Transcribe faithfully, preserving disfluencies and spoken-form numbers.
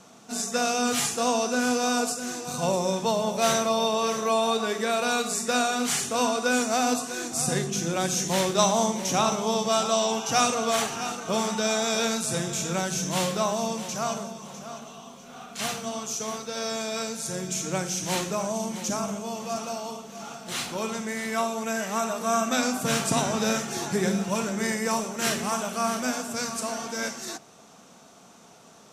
دست داده است خواب و قرار را دگر از دست داده است ذکرش مدام کرب و بلا کرب شده ذکرش مدام کرب بلا شده ذکرش مدام کرب و بلا گل میان حلقم فتاده یک گل میان حلقم فتاده